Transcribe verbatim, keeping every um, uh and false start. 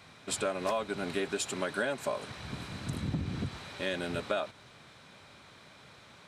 was down in Ogden and gave this to my grandfather. And in about